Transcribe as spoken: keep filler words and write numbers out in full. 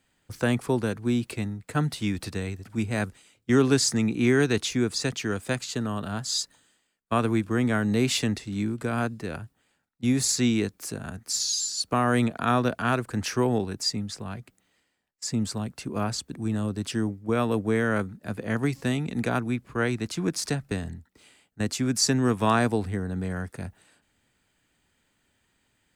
Thankful that we can come to you today, that we have your listening ear, that you have set your affection on us. Father, we bring our nation to you. God, uh, you see it uh, spiraling out of, out of control, it seems like. Seems like to us, but we know that you're well aware of, of everything. And God, we pray that you would step in, that you would send revival here in America.